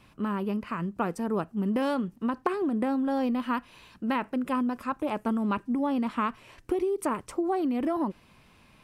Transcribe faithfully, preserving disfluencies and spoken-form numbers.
มายังฐานปล่อยจรวดเหมือนเดิมมาตั้งเหมือนเดิมเลยนะคะแบบเป็นการบังคับโดยอัตโนมัติด้วยนะคะเพื่อที่จะช่วยในเรื่องของ